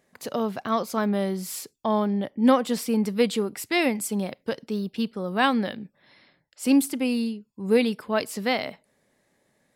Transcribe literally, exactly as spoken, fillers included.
of Alzheimer's on not just the individual experiencing it, but the people around them seems to be really quite severe.